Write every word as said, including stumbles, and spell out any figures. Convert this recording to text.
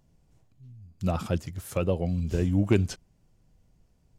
nachhaltige Förderung der Jugend.